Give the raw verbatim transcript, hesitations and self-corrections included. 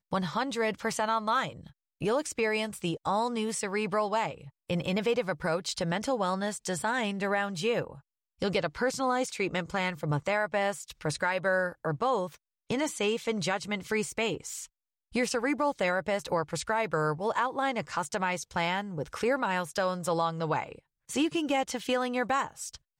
one hundred percent online. You'll experience the all-new Cerebral Way, an innovative approach to mental wellness designed around you. You'll get a personalized treatment plan from a therapist, prescriber, or both in a safe and judgment-free space. Your Cerebral therapist or prescriber will outline a customized plan with clear milestones along the way, so you can get to feeling your best.